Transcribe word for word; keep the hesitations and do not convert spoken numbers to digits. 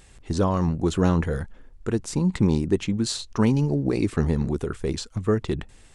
His arm was round her, but it seemed to me that she was straining away from him with her face averted.